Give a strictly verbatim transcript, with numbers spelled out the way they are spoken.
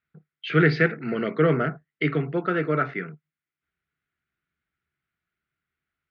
Suele ser monocroma y con poca decoración.